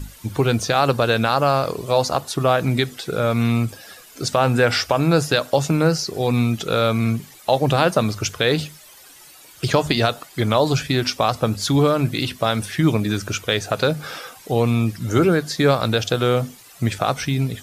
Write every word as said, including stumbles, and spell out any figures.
Potenziale bei der NADA raus abzuleiten gibt. Ähm, es war ein sehr spannendes, sehr offenes und ähm, auch unterhaltsames Gespräch. Ich hoffe, ihr habt genauso viel Spaß beim Zuhören, wie ich beim Führen dieses Gesprächs hatte und würde jetzt hier an der Stelle mich verabschieden. Ich